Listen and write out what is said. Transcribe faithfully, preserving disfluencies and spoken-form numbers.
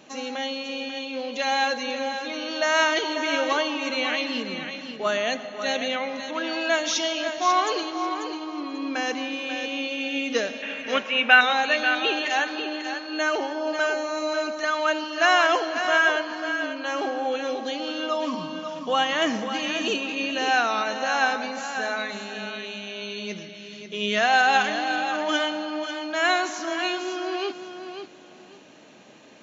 مَن يُجَادِلُ فِي اللَّهِ بِغَيْرِ عِلْمٍ وَيَتَّبِعُ كُلَّ شَيْطَانٍ مَّرِيدٍ كُتِبَ عَلَيْهِ أَنَّهُ مَن تَوَلَّاهُ فَأَنَّهُ يُضِلُّهُ وَيَهْدِيهِ إِلَىٰ عَذَابِ السَّعِيرِ يَا